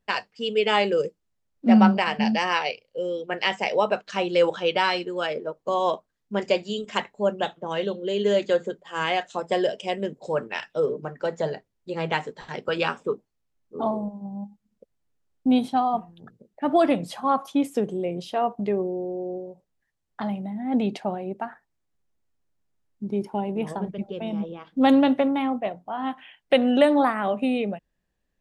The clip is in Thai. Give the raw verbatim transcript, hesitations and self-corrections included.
ด่านพี่ไม่ได้เลย อืแต่บางด่านอ่ะมได้เออมันอาศัยว่าแบบใครเร็วใครได้ด้วย แล้วก็มันจะยิ่งคัดคนแบบน้อยลงเรื่อยๆจนสุดท้ายอ่ะเขาจะเหลือแค่หนึ่งคนอ่ะเออมันก็จะยังไงด่านสุดท้ายก็ยากสุดเออ๋ออนี่ชอบ ถ้าพูดถึงชอบที่สุดเลยชอบดูอะไรนะดีทรอยต์ปะ ดีทรอยต์บีคัมมันเป็นเกมฮิวแมนไงอะมันมันเป็นแนวแบบว่าเป็นเรื่องราวที่เหมือน